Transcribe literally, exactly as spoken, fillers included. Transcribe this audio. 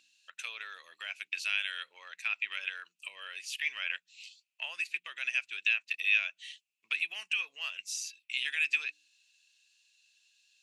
a coder or a graphic designer or a copywriter or a screenwriter. All these people are going to have to adapt to A I, but you won't do it once. You're going to do it